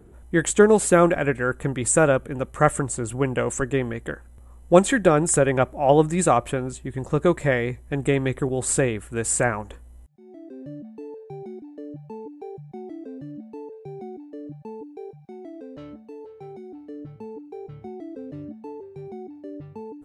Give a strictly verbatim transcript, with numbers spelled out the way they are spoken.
Your external sound editor can be set up in the Preferences window for GameMaker. Once you're done setting up all of these options, you can click OK, and GameMaker will save this sound.